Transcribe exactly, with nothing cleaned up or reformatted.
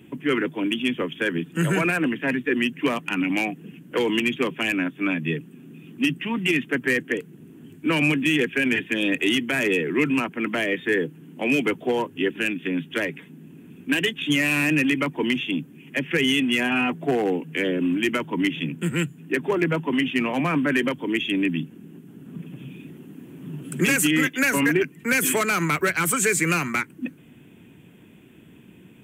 copy of the conditions of service. Mm-hmm. One of them is to meet you animal or Minister of Finance. The two days pepe. No more your friend is a buy a roadmap and buy a or mobile call your friends in strike. Now the Chian Labour Commission, F A N call um Labour Commission. Mm-hmm. You call Labour Commission or man by Labour Commission maybe. Next next next for number association number.